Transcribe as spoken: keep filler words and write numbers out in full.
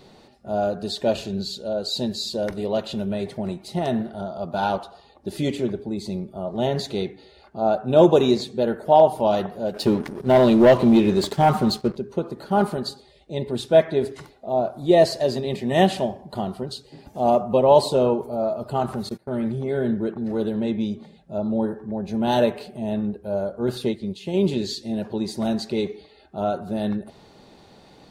uh, discussions uh, since uh, the election of May twenty ten uh, about the future of the policing uh, landscape. Uh, nobody is better qualified uh, to not only welcome you to this conference, but to put the conference in perspective, uh, yes, as an international conference, uh, but also uh, a conference occurring here in Britain where there may be uh, more, more dramatic and uh, earth-shaking changes in a police landscape uh, than